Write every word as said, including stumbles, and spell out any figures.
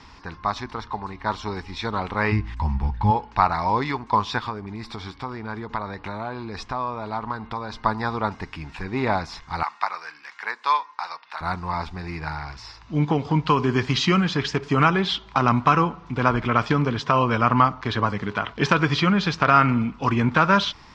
del paso y tras comunicar su decisión al rey, convocó para hoy un Consejo de Ministros extraordinario para declarar el estado de alarma en toda España durante quince días. Al amparo del decreto, adoptará nuevas medidas. Un conjunto de decisiones excepcionales al amparo de la declaración del estado de alarma que se va a decretar. Estas decisiones estarán orientadas